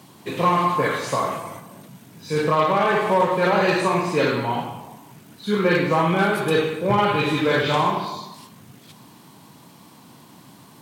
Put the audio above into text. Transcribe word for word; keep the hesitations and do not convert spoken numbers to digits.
et transversal. Ce travail portera essentiellement sur l'examen des points de divergence